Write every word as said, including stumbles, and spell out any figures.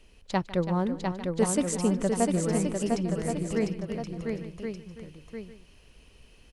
Chapter one, Chapter the sixteenth of February, eighteen thirty-three.